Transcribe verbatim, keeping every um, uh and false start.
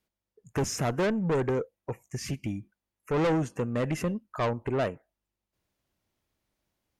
The southern border of the city follows the Madison County line.